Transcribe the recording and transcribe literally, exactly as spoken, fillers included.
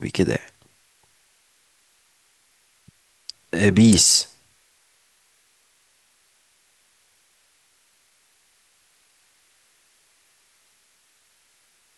كده يعني. آه، بيس.